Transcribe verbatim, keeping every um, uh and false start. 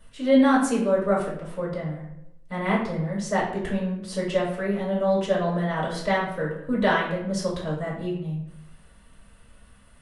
She did not see Lord Rufford before dinner, and at dinner sat between Sir Geoffrey and an old gentleman out of Stamford, who dined at Mistletoe that evening.